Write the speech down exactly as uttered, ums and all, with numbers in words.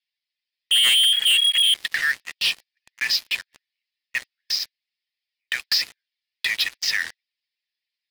Carthage, messenger, empress, doxing, Tugen, sir.